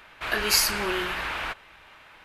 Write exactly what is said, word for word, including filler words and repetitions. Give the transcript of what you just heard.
Abismul.